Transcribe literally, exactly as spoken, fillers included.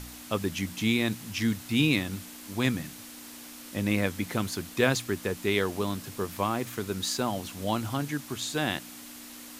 of the Judean, Judean women, and they have become so desperate that they are willing to provide for themselves one hundred percent